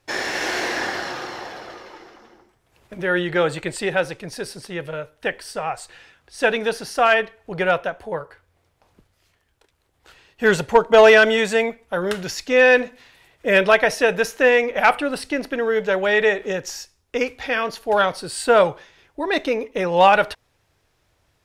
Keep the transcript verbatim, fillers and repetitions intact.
And there you go. As you can see, it has the consistency of a thick sauce. Setting this aside, we'll get out that pork. Here's the pork belly I'm using. I removed the skin. And like I said, this thing, after the skin's been removed, I weighed it. It's eight pounds, four ounces. So we're making a lot of